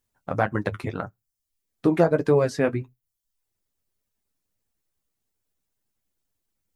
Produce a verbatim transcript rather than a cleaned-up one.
Badminton खेलना। तुम क्या करते हो ऐसे अभी?